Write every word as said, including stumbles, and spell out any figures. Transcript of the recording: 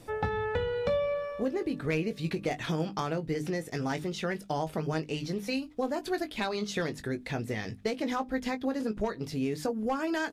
Wouldn't it be great if you could get home, auto, business, and life insurance all from one agency? Well, that's where the Cowie Insurance Group comes in. They can help protect what is important to you, so why not